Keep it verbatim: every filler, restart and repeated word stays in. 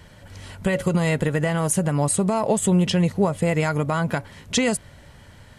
Prethodno je privedeno sedam osoba osumnjičenih u aferi Agrobanka, čija